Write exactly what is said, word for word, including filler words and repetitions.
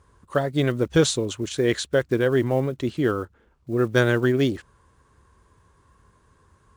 The cracking of the pistols, which they expected every moment to hear, would have been a relief.